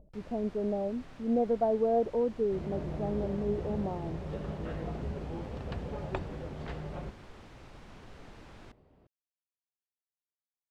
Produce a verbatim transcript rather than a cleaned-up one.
You change your name, you never by word or deed make strain on me or mine.